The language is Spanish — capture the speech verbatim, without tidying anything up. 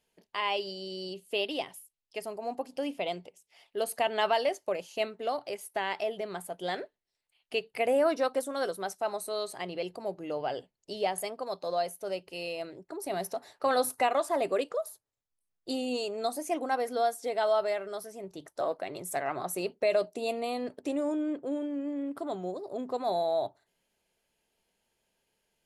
hay ferias que son como un poquito diferentes. Los carnavales, por ejemplo, está el de Mazatlán, que creo yo que es uno de los más famosos a nivel como global. Y hacen como todo esto de que, ¿cómo se llama esto? Como los carros alegóricos. Y no sé si alguna vez lo has llegado a ver, no sé si en TikTok, en Instagram o así, pero tienen, tiene un, un como mood, un como